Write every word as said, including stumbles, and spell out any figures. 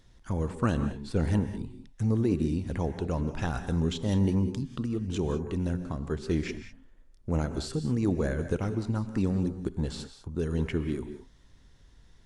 Our friend, Sir Henry, and the lady had halted on the path and were standing deeply absorbed in their conversation, when I was suddenly aware that I was not the only witness of their interview.